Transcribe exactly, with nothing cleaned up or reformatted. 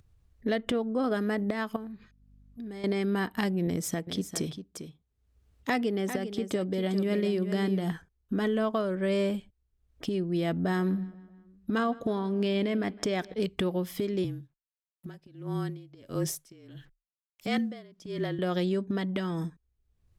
Latuk goga ma dako mene ma Agnes Akite. Agnes Akite obedo anywal i Uganda ma lokore ki wi abam ma okwongo ngene matek i tuko filim ma kilwongo ni The Hostel. En bene tye lalok i yub madongo.